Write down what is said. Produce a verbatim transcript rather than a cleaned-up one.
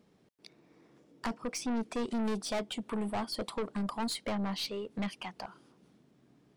À proximité immédiate du boulevard se trouve un grand supermarché Mercator.